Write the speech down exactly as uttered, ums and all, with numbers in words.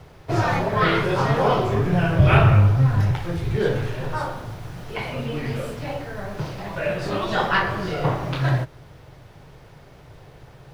Good. Oh, yeah, you need to take her over. No, I can do it.